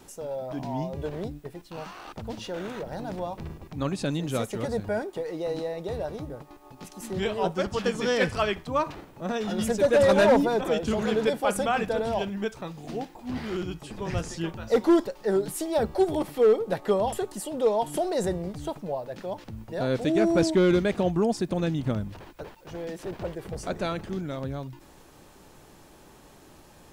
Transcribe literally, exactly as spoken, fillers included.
Euh, de nuit. En, de nuit, effectivement. Par contre, Shiryu, il n'y a rien à voir. Non, lui, c'est un ninja. C'est que des punks, et il y, y a un gars, il arrive. Qu'est-ce qu'il s'est Mais en fait, il essaie peut-être avec toi. Hein, il ah, c'est peut-être un ami. En fait. Il te voulait peut-être pas de mal, et toi, tu viens de lui mettre un gros coup de, de tube en acier. Écoute, euh, s'il y a un couvre-feu, d'accord, ceux qui sont dehors sont mes ennemis, sauf moi, d'accord. euh, Fais gaffe, parce que le mec en blond, c'est ton ami quand même. Je vais essayer de pas le défoncer. Ah, t'as un clown là, regarde.